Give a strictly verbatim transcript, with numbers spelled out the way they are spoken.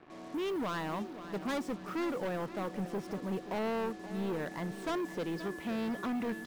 Meanwhile, the price of crude oil fell consistently all year, and some cities were paying under